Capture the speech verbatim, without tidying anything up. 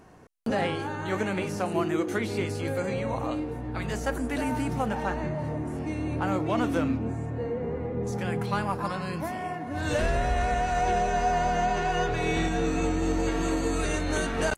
One day, you're going to meet someone who appreciates you for who you are. I mean, there's seven billion people on the planet. I know one of them is going to climb up on the moon for you.